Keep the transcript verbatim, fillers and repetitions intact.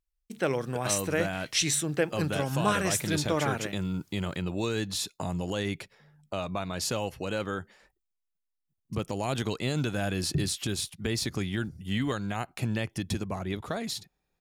noastre that, și suntem într-o mare strâmtorare. In, you know, in the woods, on the lake, uh, by myself, whatever. But the logical end of that is is just basically you're you are not connected to the body of Christ.